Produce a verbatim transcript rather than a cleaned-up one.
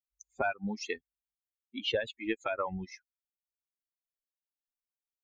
فرموشه، پیشش میشه فراموش.